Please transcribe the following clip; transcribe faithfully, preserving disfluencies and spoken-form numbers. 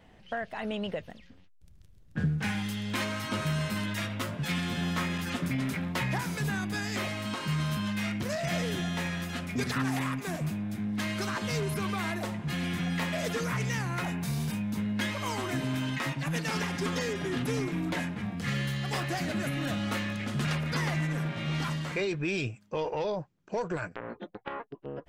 Burke, I'm Amy Goodman. Help me now, baby. Please. You gotta help me. Cause I need somebody. I need you right now. Come on and let me know that you need me, dude. I'm gonna take a listen. K B, oo, Portland.